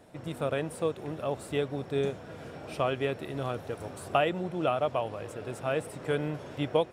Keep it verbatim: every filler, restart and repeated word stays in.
Die Differenz hat und auch sehr gute Schallwerte innerhalb der Box. Bei modularer Bauweise. Das heißt, Sie können die Box